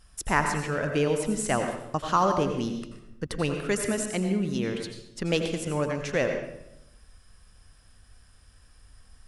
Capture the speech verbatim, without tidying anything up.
passenger avails himself of holiday week between Christmas and New Year's to make his northern trip.